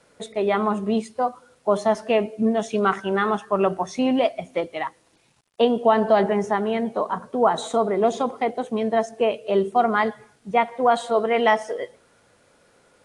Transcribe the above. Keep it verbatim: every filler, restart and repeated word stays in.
que ya hemos visto, cosas que nos imaginamos por lo posible, etcétera. En cuanto al pensamiento, actúa sobre los objetos, mientras que el formal ya actúa sobre las